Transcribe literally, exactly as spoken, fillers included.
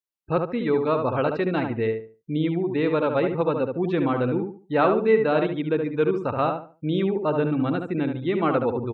ಭಕ್ತಿ ಯೋಗ ಬಹಳ ಚೆನ್ನಾಗಿದೆ. ನೀವು ದೇವರ ವೈಭವದ ಪೂಜೆ ಮಾಡಲು ಯಾವುದೇ ದಾರಿ ಇಲ್ಲದಿದ್ದರೂ ಸಹ ನೀವು ಅದನ್ನು ಮನಸ್ಸಿನಲ್ಲಿಯೇ ಮಾಡಬಹುದು.